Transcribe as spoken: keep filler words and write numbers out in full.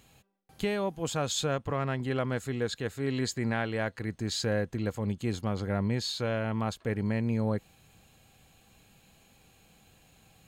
Και όπως σας προαναγγείλαμε, φίλες και φίλοι, στην άλλη άκρη της ε, τηλεφωνικής μας γραμμής ε, μας περιμένει ο